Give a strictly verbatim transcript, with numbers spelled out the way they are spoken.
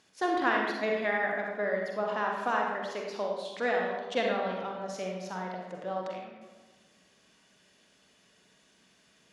Sometimes a pair of birds will have five or six holes drilled, generally on the same side of the building.